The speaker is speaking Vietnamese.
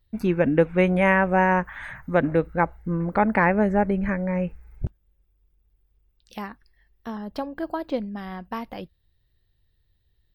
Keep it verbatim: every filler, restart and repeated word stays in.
chị vẫn được về nhà và vẫn được gặp con cái và gia đình hàng ngày. Dạ, à, trong cái quá trình mà ba tại